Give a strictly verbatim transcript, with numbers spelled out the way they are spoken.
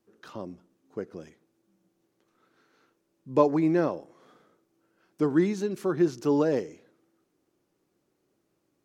come quickly. But we know the reason for his delay